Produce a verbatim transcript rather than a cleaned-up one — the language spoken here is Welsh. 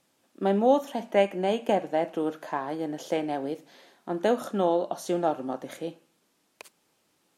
Mae modd rhedeg neu gerdded drwy'r cae yn y lle newydd, ond dewch nôl os yw'n ormod i chi.